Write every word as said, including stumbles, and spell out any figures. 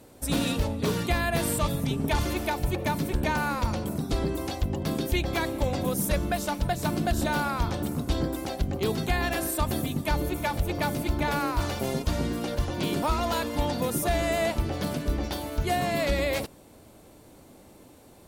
Sim, eu quero é só ficar, ficar, ficar, ficar. Ficar com você, beija, beija, beija. Eu quero é só ficar, ficar, ficar, ficar. E rola com você, yeah.